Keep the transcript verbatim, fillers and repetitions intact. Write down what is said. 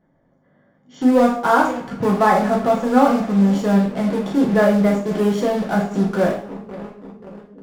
She was asked to provide her personal information and to keep the investigation a secret.